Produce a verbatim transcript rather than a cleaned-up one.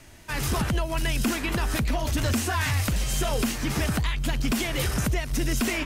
But no one ain't bringing nothing cold to the side. So you best act like you get it. Step to the stage.